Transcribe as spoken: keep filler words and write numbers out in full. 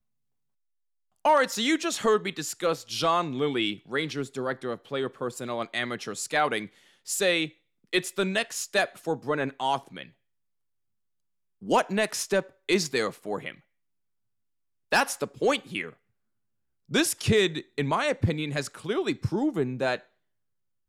Alright, so you just heard me discuss John Lilly, Rangers Director of Player Personnel and Amateur Scouting, say it's the next step for Brennan Othmann. What next step is there for him? That's the point here. This kid, in my opinion, has clearly proven that